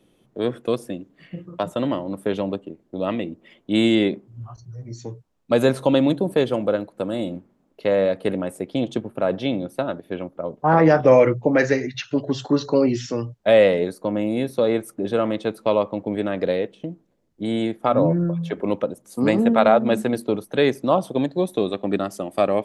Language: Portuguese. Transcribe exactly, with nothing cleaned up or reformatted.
Eu tô sim. Passando mal no feijão daqui. Eu amei. E, Nossa, que delícia. mas eles comem muito um feijão branco também, que é aquele mais sequinho, tipo fradinho, sabe? Feijão fra- Ai, fradinho. adoro. Com- Mas é tipo um cuscuz com isso. É, eles comem isso, aí eles geralmente eles colocam com vinagrete e farofa. Hum, Tipo, no, bem separado, mas hum. você mistura os três. Nossa, fica muito gostoso a combinação. Farofa